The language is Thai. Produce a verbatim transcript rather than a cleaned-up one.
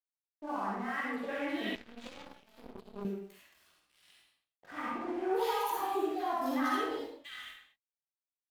ก่อนหน้านี้ก็ได้เห็นใครจะรู้ว่าใครถึงแบบนั้น